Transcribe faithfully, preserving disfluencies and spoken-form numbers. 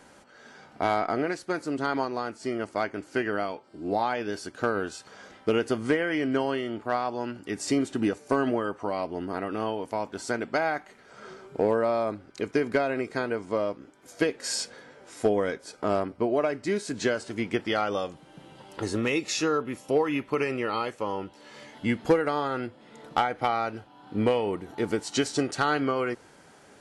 Uh, I'm going to spend some time online seeing if I can figure out why this occurs. But it's a very annoying problem. It seems to be a firmware problem. I don't know if I'll have to send it back or uh, if they've got any kind of uh, fix for it. Um, but what I do suggest if you get the iLove is make sure before you put in your iPhone, you put it on iPod mode. If it's just in time mode,